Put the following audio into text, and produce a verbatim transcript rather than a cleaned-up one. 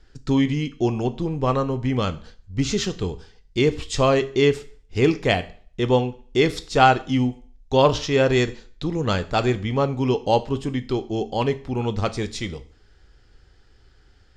তৈরি ও নতুন বানানো বিমান, বিশেষত এফ ছয় এফ হেলক্যাট এবং এফ চার ইউ করসেয়ারের তুলনায় তাদের বিমানগুলো অপ্রচলিত ও অনেক পুরনো ধাঁচের ছিল।